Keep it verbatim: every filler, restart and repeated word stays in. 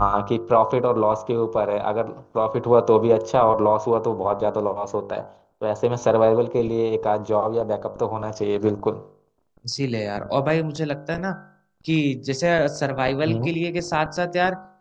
हाँ कि प्रॉफिट और लॉस के ऊपर है, अगर प्रॉफिट हुआ तो भी अच्छा और लॉस हुआ तो बहुत ज़्यादा लॉस होता है। तो ऐसे में सर्वाइवल के लिए एक आध जॉब या बैकअप तो होना चाहिए बिल्कुल। इसीलिए यार, और भाई मुझे लगता है ना कि जैसे सर्वाइवल हम्म। के लिए के साथ साथ यार